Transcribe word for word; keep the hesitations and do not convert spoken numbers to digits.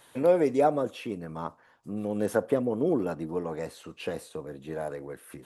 Noi vediamo al cinema, non ne sappiamo nulla di quello che è successo per girare quel film.